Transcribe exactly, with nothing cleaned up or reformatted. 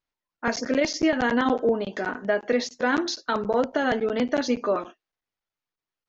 Església de nau única, de tres trams amb volta de llunetes i cor.